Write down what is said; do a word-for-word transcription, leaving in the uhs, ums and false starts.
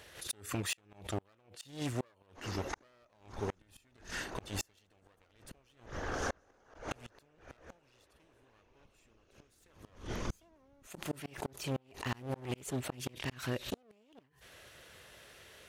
fonctionnant au ralenti, voire toujours pas en Corée du Sud quand il s'agit d'envoi vers l'étranger. Invitons à enregistrer vos rapports sur notre serveur. Vous pouvez continuer à nous les envoyer par email